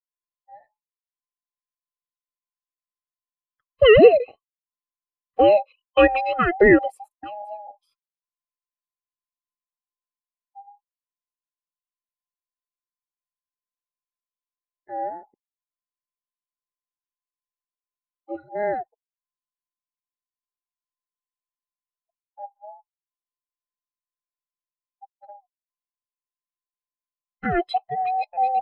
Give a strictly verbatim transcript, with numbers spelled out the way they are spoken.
Oi, menina, adoro esses cãezinhos. Hum? Uhum. Ah, tipo mini, mini